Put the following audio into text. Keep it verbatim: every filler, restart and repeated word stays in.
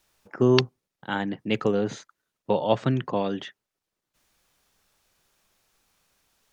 Michael and Nicholas were often called